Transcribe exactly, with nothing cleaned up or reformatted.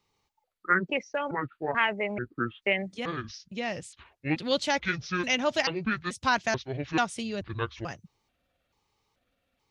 Thank you so much for having me, Kristen. Yes, yes. We'll, we'll check in soon, and hopefully I will be at this podcast. Hopefully I'll see you at the next one.